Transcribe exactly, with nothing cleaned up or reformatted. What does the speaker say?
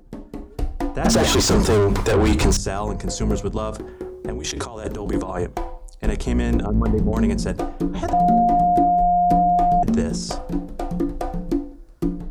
That's actually something that we can sell and consumers would love, and we should call that Dolby Volume. And I came in on Monday morning and said, I had this.